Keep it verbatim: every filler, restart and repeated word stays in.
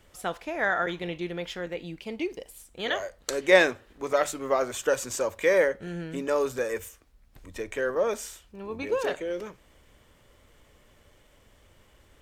self-care are you going to do to make sure that you can do this, you know? Right. And again, with our supervisor stress and self-care, mm-hmm. he knows that if we take care of us, we'll, we'll be, be good. Able to take care of them.